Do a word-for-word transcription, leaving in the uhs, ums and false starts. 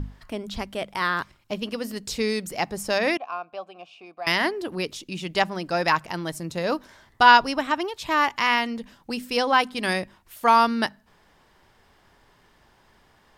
Can check it out. I think it was the Tubes episode, um, Building a Shoe Brand, which you should definitely go back and listen to. But we were having a chat and we feel like, you know, from